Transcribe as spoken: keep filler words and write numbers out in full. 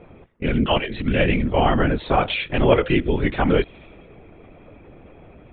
you know, non-intimidating environment as such, and a lot of people who come to those